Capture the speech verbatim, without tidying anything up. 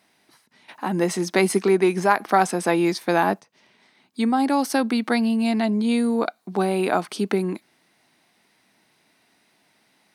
And this is basically the exact process I use for that. You might also be bringing in a new way of keeping